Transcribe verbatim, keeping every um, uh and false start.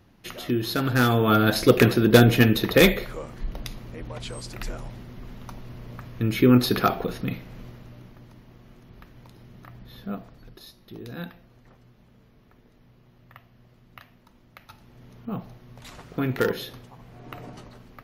to somehow uh, slip into the dungeon to take. Ain't much else to tell. And she wants to talk with me. So let's do that. Oh, coin purse.